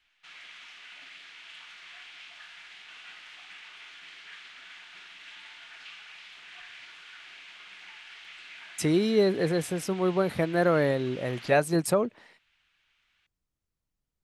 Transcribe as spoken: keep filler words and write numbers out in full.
Sí, ese es, es un muy buen género, el, el jazz y el soul.